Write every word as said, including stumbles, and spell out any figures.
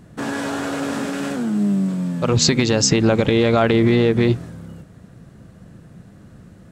और उसी की जैसी लग रही है गाड़ी भी, ये भी।